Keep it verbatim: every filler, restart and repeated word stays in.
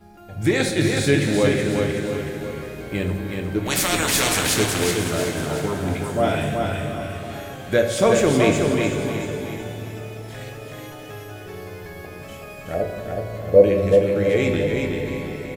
This is a situation in, in the, we find ourselves in a situation right now where we find that social media, but it has created